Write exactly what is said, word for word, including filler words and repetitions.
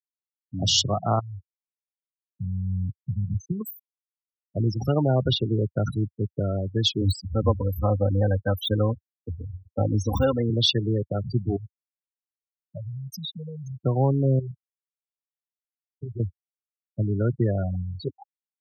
השראה בנפוס. אני זוכר מאבא שלי את האחרית את זה שהוא סיפר בברכה ואני על הקו שלו, ואני זוכר מאמא שלי את החיבור. אני רוצה שיהיה זיכרון, אני לא יודע,